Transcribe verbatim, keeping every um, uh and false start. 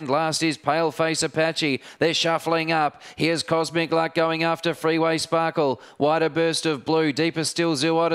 Last is Paleface Apache. They're shuffling up. Here's Cosmic Luck going after Freeway Sparkle. Wider Burst of Blue. Deeper Still Zoot.